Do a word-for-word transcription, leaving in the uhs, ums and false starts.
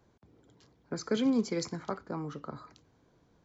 расскажи мне интересные факты о мужиках